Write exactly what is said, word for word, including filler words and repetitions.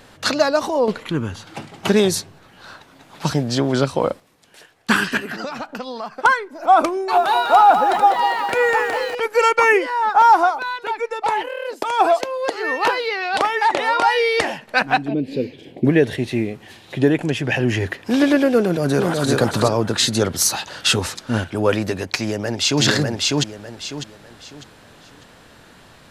تخلي على اخوك. لاباس؟ تريز باغي نتزوج اخويا. الله هاي ها هو تقربي اه تقربي ما عندي ما نسالك. قول لي هاد خيتي كي دايرك ماشي بحال وجهك. لا لا لا لا لا داير واحد كنتباغاو داكشي ديال بصح. شوف الوالده قالت لي ما نمشيوش ما نمشيوش ما نمشيوش